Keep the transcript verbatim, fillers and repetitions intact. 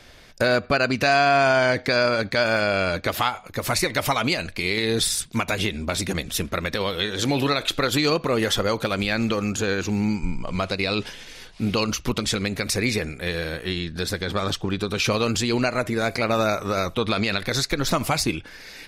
eh, per evitar que, que, que, fa, que faci el que fa l'amiant, que és matar gent, bàsicament, si em permeteu. És molt dura l'expressió, però ja sabeu que l'amiant doncs, és un material doncs, potencialment cancerigen. Eh, I des que es va descobrir tot això, doncs, hi ha una retirada clara de, de tot l'amiant. El cas és que no és tan fàcil.